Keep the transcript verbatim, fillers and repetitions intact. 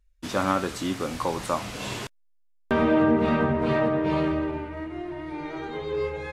一下它的基本构造。